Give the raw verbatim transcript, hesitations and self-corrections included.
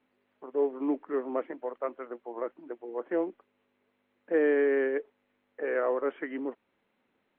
os dous núcleos máis importantes de población, de población e, e agora seguimos